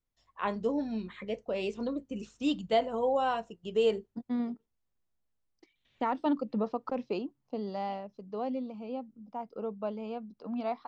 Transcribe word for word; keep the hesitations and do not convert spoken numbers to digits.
عندهم حاجات كويسه، عندهم التلفريك ده اللي هو في الجبال. مم. انت عارفة انا كنت بفكر في ايه، في ال- في الدول اللي هي بتاعت اوروبا، اللي هي بتقومي رايحة